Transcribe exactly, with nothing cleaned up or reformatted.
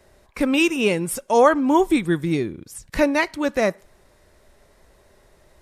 comedians, or movie reviews. Connect with at